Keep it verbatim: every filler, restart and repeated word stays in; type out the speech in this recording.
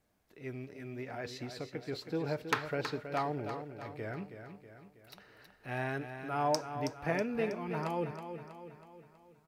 in, in the I C socket, you still have to press it downward again. And now, depending on how